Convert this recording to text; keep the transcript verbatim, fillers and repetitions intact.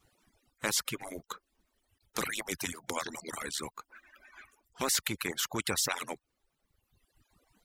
eszkimók, primitív barlangrajzok, haszkik és kutyaszánok,